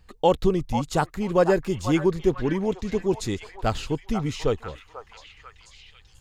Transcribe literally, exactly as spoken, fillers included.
অর্থনীতি চাকরির বাজারকে যে গতিতে পরিবর্তিত করছে তা সত্যিই বিস্ময়কর।